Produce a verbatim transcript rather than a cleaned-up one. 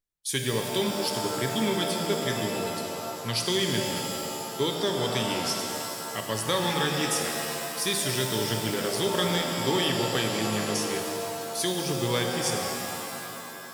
Все дело в том, чтобы придумывать да придумывать. Но что именно? То-то вот и есть. Опоздал он родиться. Все сюжеты уже были разобраны до его появления на свет. Все уже было описано.